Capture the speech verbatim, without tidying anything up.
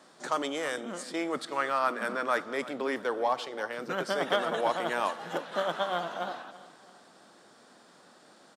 coming in, seeing what's going on, and then like making believe they're washing their hands at the sink and then walking out.